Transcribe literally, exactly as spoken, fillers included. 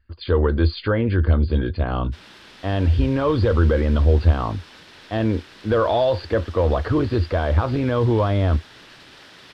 show where this stranger comes into town, and he knows everybody in the whole town. And they're all skeptical, like, who is this guy? How does he know who I am?